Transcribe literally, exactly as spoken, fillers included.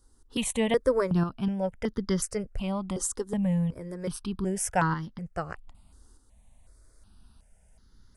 He stood at the window and looked at the distant pale disk of the moon in the misty blue sky and thought.